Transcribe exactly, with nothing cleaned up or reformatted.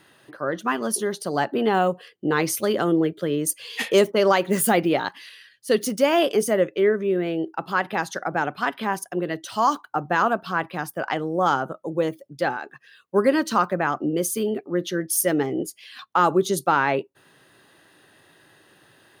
Encourage my listeners to let me know, nicely only, please, if they like this idea. So today, instead of interviewing a podcaster about a podcast, I'm going to talk about a podcast that I love with Doug. We're going to talk about Missing Richard Simmons, uh, which is by